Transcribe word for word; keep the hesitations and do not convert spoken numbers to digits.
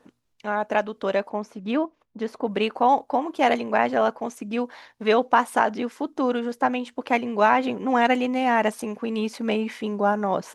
a tradutora conseguiu descobrir qual- como que era a linguagem, ela conseguiu ver o passado e o futuro, justamente porque a linguagem não era linear, assim, com início, meio e fim, igual a nossa.